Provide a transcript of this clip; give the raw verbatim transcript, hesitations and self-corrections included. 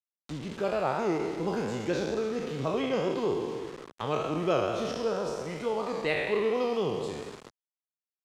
Ticket কাটার আগে তোমাকে জিজ্ঞাসা করে দিলে কি ভালোই না হতো। আমার পরিবার, বিশেষ করে আমার স্ত্রী তো আমাকে ত্যাগ করবে বলে মনে হচ্ছে।